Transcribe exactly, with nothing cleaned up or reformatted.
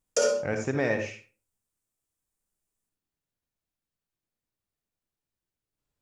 Aí você mexe.